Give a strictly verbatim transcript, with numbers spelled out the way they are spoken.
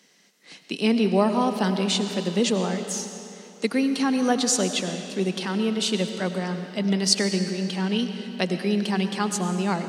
The Andy Warhol Foundation for the Visual Arts, the Greene County Legislature through the County Initiative Program administered in Greene County by the Greene County Council on the Arts.